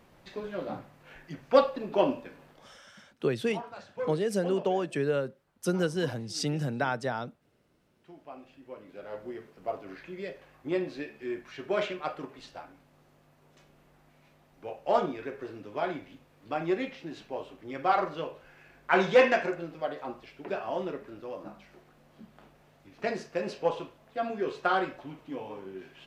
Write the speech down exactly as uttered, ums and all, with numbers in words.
对，所以某些程度都会觉得真的是很心疼大家。Między Przybłosiem a turpistami, bo oni reprezentowali w manieryczny sposób, nie bardzo, ale jednak reprezentowali antysztukę, a on reprezentował nadsztukę. I w ten, ten sposób, ja mówię o starej kłótni o